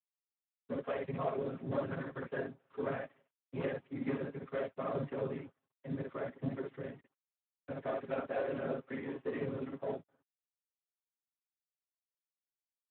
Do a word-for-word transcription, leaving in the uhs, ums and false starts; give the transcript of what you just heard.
The fighting model is one hundred percent correct. Yes, you give us the correct volatility and the correct interest rate. I've talked about that in a previous video in the report.